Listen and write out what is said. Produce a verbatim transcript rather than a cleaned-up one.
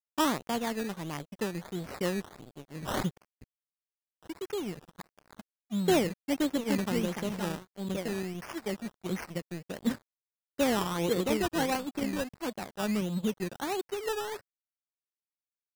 哎，大家真的很难正式休息这件事，就是这个，嗯，对，那就是不同的先生，我们是试着去学习的部分。对啊，我但是常常一些论太导观的，我们会觉得，哎，真的吗？